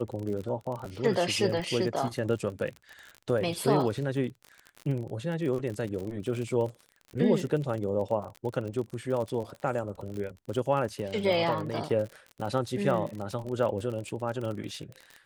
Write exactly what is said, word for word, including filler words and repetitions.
攻略，都要花很多的时间做一个提前的准备。对，所以我现在就，嗯，我现在就有点在犹豫，就是说，如果是跟团游的话，嗯、我可能就不需要做大量的攻略，我就花了钱，然后到了那天拿上机票、嗯、拿上护照，我就能出发，就能旅行。